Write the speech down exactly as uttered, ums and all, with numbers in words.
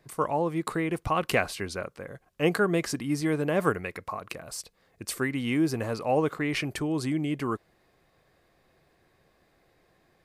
For all of you creative podcasters out there, Anchor makes it easier than ever to make a podcast. It's free to use and has all the creation tools you need to record.